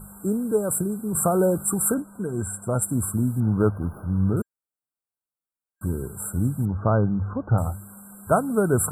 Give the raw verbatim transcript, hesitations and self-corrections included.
in der Fliegenfalle zu finden ist, was die Fliegen wirklich mögen. Fliegenfallenfutter, dann würde